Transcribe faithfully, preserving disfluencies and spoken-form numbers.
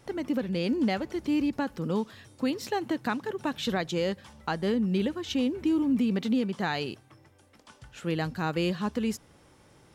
මැතිවරණයෙන් නැවත තේරීපත් වුණු ක්වීන්ස්ලන්ත කම්කරු පක්ෂ රජය අද නිල වශයෙන් දියුරුම් දීමට නියමිතයි. ශ්‍රී ලංකාවේ හතළිස්